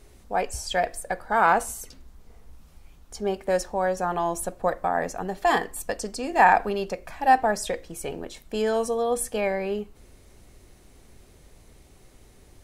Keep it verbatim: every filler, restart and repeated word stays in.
white strips across to make those horizontal support bars on the fence. But to do that, we need to cut up our strip piecing, which feels a little scary.